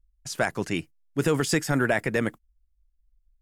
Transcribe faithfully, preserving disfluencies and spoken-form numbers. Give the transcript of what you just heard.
faculty with over six hundred academic